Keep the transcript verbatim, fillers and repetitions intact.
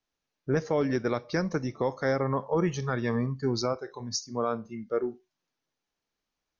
Le foglie della pianta di coca erano originariamente usate come stimolanti in Perù.